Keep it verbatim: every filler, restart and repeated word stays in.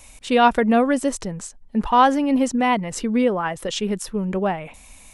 She offered no resistance, and pausing in his madness he realized that she had swooned away.